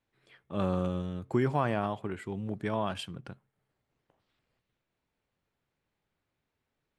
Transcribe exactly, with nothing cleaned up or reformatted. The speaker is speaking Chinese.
呃，规划呀，或者说目标啊什么的。